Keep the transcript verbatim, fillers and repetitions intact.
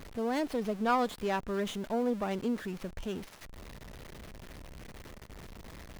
The lancers acknowledged the apparition only by an increase of pace.